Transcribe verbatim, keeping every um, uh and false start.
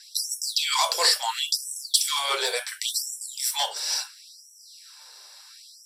du rapprochement entre les républiques.